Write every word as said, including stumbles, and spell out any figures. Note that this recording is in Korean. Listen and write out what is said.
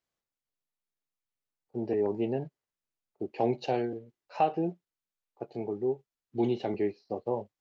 근데 여기는 그 경찰 카드 같은 걸로 문이 잠겨 있어서